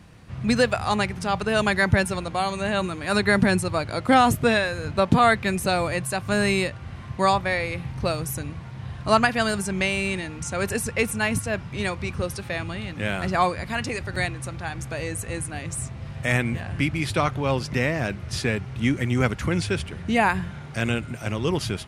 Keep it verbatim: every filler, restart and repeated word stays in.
we live on like the top of the hill. My grandparents live on the bottom of the hill, and then my other grandparents live like across the the park. And so it's definitely, we're all very close. And a lot of my family lives in Maine, and so it's it's, it's nice to, you know, be close to family. And yeah. I, I kind of take it for granted sometimes, but it is is nice. And yeah. B B Stockwell's dad said you, and you have a twin sister. Yeah. And a, and a little sister.